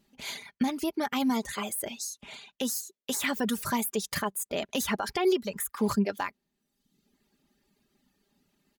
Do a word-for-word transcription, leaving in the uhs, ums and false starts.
Man wird nur einmal dreißig. Ich, ich hoffe, du freust dich trotzdem. Ich habe auch deinen Lieblingskuchen gebacken.